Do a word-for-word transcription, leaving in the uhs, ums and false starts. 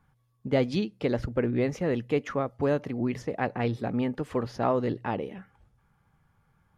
De allí que la supervivencia del quechua pueda atribuirse al aislamiento forzado del área.